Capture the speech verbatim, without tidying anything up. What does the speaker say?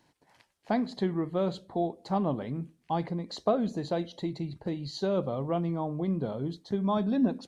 Thanks to reverse port tunneling, I can expose this H T T P server running on Windows to my Linux